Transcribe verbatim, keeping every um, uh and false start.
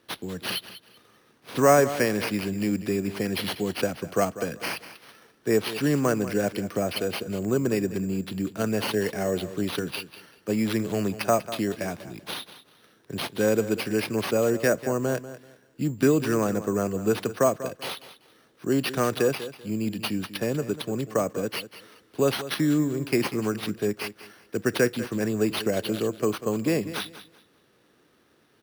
sports. Thrive Fantasy is a new daily fantasy sports app for prop bets. They have streamlined the drafting process and eliminated the need to do unnecessary hours of research by using only top-tier athletes. Instead of the traditional salary cap format, you build your lineup around a list of prop bets. For each contest, you need to choose ten of the twenty prop bets, plus two in case of emergency picks that protect you from any late scratches or postponed games.